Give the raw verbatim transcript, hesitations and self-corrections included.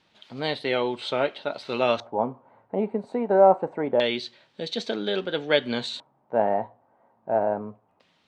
And there's the old site, that's the last one. And you can see that after three days there's just a little bit of redness there. Um,